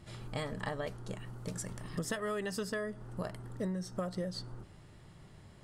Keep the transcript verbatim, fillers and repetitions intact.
And I like, yeah, things like that. Was that really necessary? What? In this podcast?